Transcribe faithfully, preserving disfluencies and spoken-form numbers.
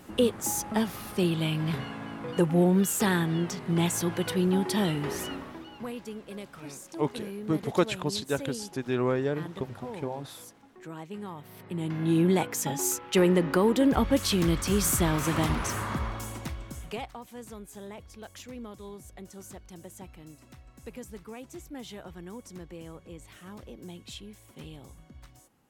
It's a feeling. The warm sand nestled between your toes. Wading in a crystal Ok. blue Pourquoi tu considères que c'était déloyal comme concurrence? Driving off in a new Lexus during the Golden Opportunity sales event. Get offers on select luxury models until September second, because the greatest measure of an automobile is how it makes you feel.